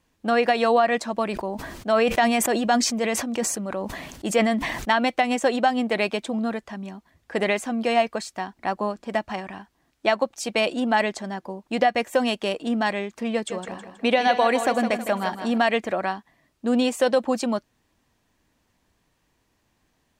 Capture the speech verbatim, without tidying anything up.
너희가 여호와를 저버리고 너희 땅에서 이방신들을 섬겼으므로 이제는 남의 땅에서 이방인들에게 종노릇하며 그들을 섬겨야 할 것이다 라고 대답하여라. 야곱 집에 이 말을 전하고 유다 백성에게 이 말을 들려주어라. 미련하고 어리석은 백성아, 이 말을 들어라. 눈이 있어도 보지 못